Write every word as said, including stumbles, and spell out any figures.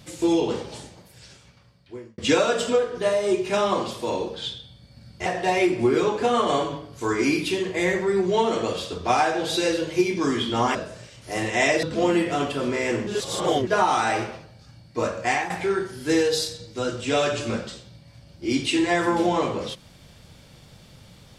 fully. When Judgment Day comes, folks, that day will come for each and every one of us. The Bible says in Hebrews nine, and as appointed unto man will die, but after this the judgment. Each and every one of us.